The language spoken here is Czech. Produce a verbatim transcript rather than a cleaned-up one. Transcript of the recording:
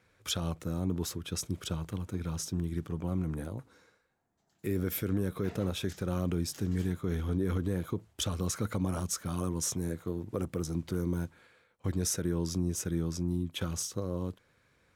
přátel nebo současných přátel a tak dále, s tím nikdy problém neměl. I ve firmě, jako je ta naše, která do jisté míry jako je hodně, je hodně jako přátelská, kamarádská, ale vlastně jako reprezentujeme hodně seriózní, seriózní část